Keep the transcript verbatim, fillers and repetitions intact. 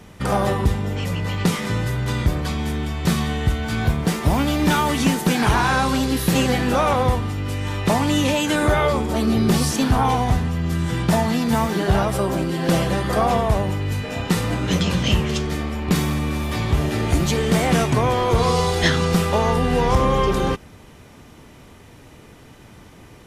Maybe a minute now. Only know you've been high when you're feeling low. Only hate the road when you're missing home. Only know you love her when you let her go. When you leave. And you let her go. No. Oh, oh.